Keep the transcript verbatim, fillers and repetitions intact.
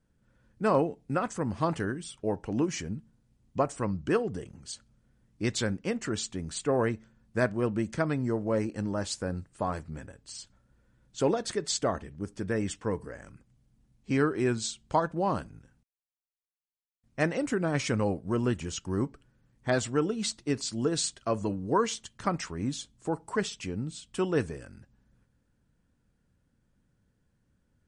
No, not from hunters or pollution, but from buildings. It's an interesting story that will be coming your way in less than five minutes. So let's get started with today's program. Here is part one. An international religious group has released its list of the worst countries for Christians to live in.